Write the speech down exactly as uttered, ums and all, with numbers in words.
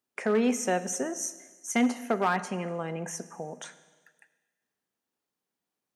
Career Services, Centre for Writing and Learning Support.